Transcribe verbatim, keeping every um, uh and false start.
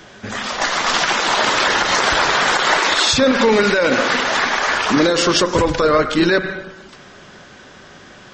Шын көңілден міне шушы құрылтайға келіп,